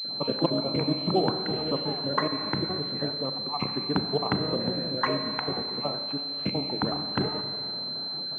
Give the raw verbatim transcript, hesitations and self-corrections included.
Just smoke around.